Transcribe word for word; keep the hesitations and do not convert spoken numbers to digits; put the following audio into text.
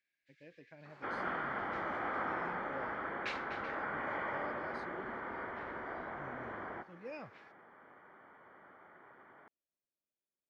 like that. They kind of have the same thing. So yeah.